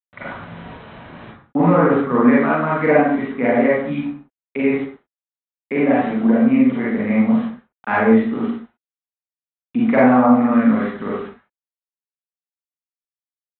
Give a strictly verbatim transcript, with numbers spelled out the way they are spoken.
Uno de los problemas más grandes que hay aquí es el aseguramiento que tenemos a estos y cada uno de nuestros